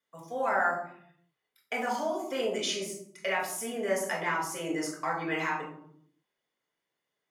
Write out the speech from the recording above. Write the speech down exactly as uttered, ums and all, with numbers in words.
before. And the whole thing that she's, and I've seen this, and now I've seen this argument happen